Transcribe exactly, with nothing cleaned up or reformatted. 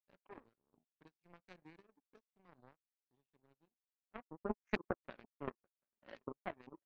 É, pô, o preço de uma cadeira é do preço de uma moto. Você já chegou a ver? Ah, quanto custa, cara? Pô, é, eu tô pagando